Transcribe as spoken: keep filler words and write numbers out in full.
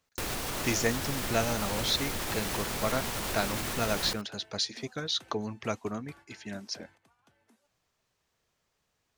Disseny d'un pla de negoci que incorpora tant un pla d'accions específiques com un pla econòmic i financer.